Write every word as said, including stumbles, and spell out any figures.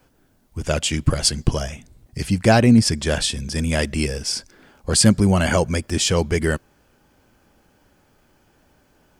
without you pressing play. If you've got any suggestions, any ideas, or simply want to help make this show bigger,